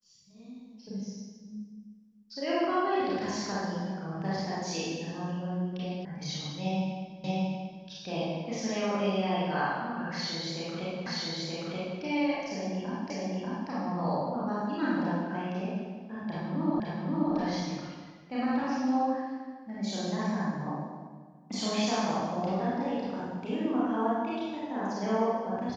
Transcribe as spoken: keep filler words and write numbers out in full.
そうです。うん。それを考えると確かになんか私たち生身の人間なんでしょうね。来て、で、それを エーアイ が、ま、学習してくれ学習してくれて、それに合ったそれに合ったものを、ま、ま今の段階で合ったものをたものを出してくれる。で、またその、なんでしょう、皆さんの消費者の行動だったりとかっていうのが変わってきたら、それを私